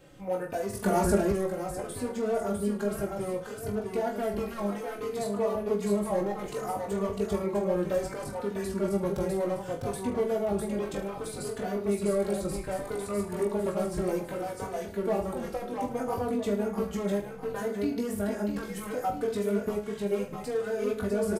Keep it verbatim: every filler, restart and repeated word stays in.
Monetise करा सकते हो, करा सकते हो, जो है अर्निंग कर सकते हो। मतलब क्या क्राइटेरिया होने वाले जिसको आपको जो है फॉलो करके आप जो अपने चैनल को मोनेटाइज कर सकते हो, नेक्स्ट वीडियो में बताने वाला हूं। तो उसके पहले अगर आपने मेरे चैनल को सब्सक्राइब नहीं किया हो तो सब्सक्राइब करो और वीडियो को फटाफट से लाइक कर देना। लाइक कर दो। आपको बता दूं कि मैं आपके चैनल पर जो है नब्बे डेज के अंदर जो है आपके चैनल पे एक चैनल एक हजार